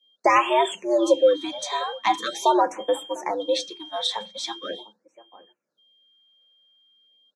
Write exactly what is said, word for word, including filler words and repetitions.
Daher spielen sowohl Winter- als auch Sommertourismus eine wichtige wirtschaftliche Rolle.